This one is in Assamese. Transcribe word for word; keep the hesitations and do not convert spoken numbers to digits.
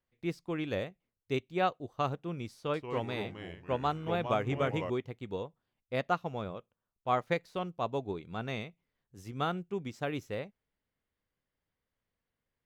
প্ৰেক্টিচ কৰিলে তেতিয়া উশাহটো নিশ্চয় ক্ৰমে ক্ৰমান্বয়ে বাঢ়ি বাঢ়ি গৈ থাকিব এটা সময়ত পাৰফেকশ্যন পাবগৈ মানে যিমানটো বিচাৰিছে